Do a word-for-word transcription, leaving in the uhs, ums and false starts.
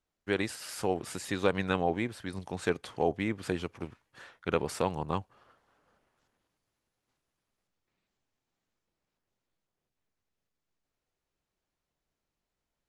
ver isso, se, ou- se assistes o Eminem ao vivo, se vis um concerto ao vivo, seja por gravação ou não.